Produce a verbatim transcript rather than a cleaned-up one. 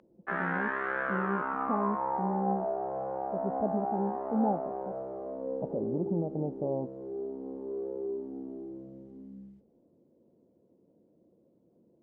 są jakby podmiotem umowy, tak? Okej, okay, wróćmy natomiast do